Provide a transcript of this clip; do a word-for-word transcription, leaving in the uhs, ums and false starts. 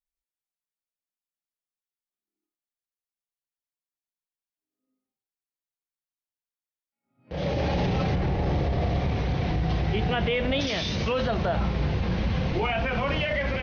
इतना तेज नहीं है, स्लो चलता है वो। ऐसे थोड़ी है कि